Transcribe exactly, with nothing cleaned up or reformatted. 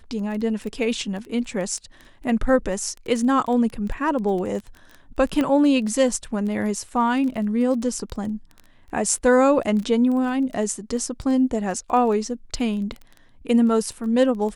conflicting identification of interest and purpose is not only compatible with, but can only exist when there is fine and real discipline, as thorough and genuine as the discipline that has always obtained in the most formidable